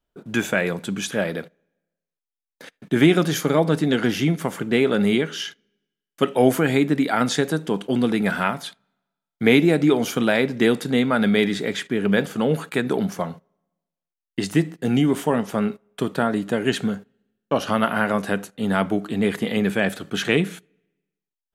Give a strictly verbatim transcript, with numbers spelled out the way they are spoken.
de vijand te bestrijden. De wereld is veranderd in een regime van verdeel en heers, van overheden die aanzetten tot onderlinge haat, media die ons verleiden deel te nemen aan een medisch experiment van ongekende omvang. Is dit een nieuwe vorm van totalitarisme, zoals Hannah Arendt het in haar boek in negentien eenenvijftig beschreef?